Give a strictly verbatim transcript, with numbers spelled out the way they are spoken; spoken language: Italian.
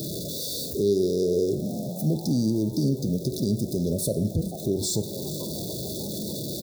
E molti utenti, molti clienti tendono a fare un percorso